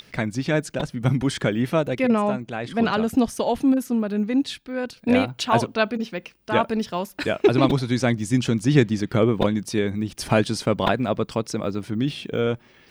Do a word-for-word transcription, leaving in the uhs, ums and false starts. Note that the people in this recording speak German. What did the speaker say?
Kein Sicherheitsglas wie beim Burj Khalifa, da genau. geht es dann gleich runter. Wenn alles noch so offen ist und man den Wind spürt. Ja. Nee, ciao, also, da bin ich weg. Da ja. bin ich raus. Ja, also man muss natürlich sagen, die sind schon sicher, diese Körbe, wollen jetzt hier nichts Falsches verbreiten, aber trotzdem, also für mich äh,